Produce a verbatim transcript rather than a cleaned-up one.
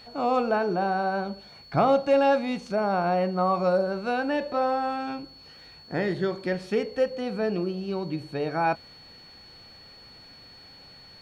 Oh là là, quand elle a vu ça, elle n'en revenait pas. Un jour qu'elle s'était évanouie, on dut faire appel.